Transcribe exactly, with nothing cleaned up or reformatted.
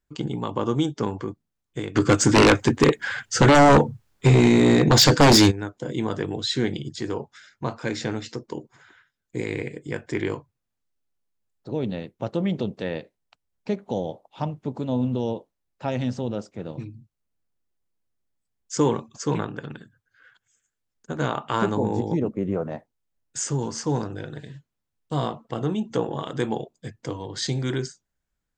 時に、まあ、バドミントンを部、えー部活でやってて、それを、えーまあ、社会人になった今でも週に一度、まあ、会社の人と、えーやってるよ。すごいね。バドミントンって結構反復の運動大変そうですけうど、ん。そう、そうなんだよね。ただ、あ結構持久の、力いるよね。そう、そうなんだよね。まあ、バドミントンは、でも、えっと、シングルス